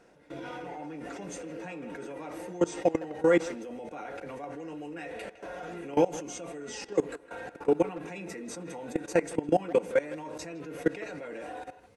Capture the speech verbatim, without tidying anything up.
I'm in constant pain because I've had four spinal operations on my back and I've had one on my neck, and I also suffered a stroke. But when I'm painting, sometimes it takes my mind off it and I tend to forget about it.